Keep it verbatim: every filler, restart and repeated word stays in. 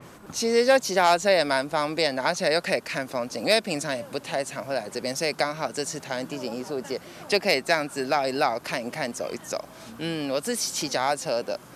其实就骑脚踏车也蛮方便的，而且又可以看风景，因为平常也不太常会来这边，所以刚好这次台湾地景艺术节就可以这样子绕一绕、看一看、走一走。嗯，我是骑脚踏车的。